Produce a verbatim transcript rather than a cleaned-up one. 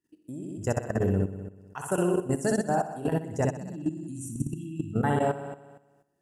ఈ జతకర్రీలు. అసలు నిజంగా ఇలాంటి జతకర్రీలు ఈజీ ఉన్నాయా?